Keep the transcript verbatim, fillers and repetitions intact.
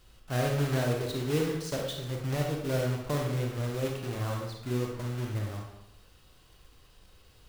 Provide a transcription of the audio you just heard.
I only know that events such as have never blown upon me in my waking hours blew upon me now.